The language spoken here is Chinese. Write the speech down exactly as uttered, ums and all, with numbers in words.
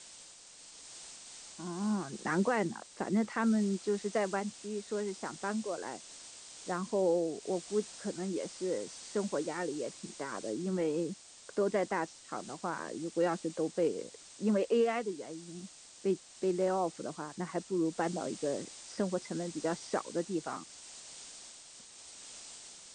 哦，难怪呢，反正他们就是在湾区说是想搬过来，然后我估计可能也是生活压力也挺大的，因为都在大厂的话，如果要是都被因为 A I 的原因被被 lay off 的话，那还不如搬到一个生活成本比较小的地方。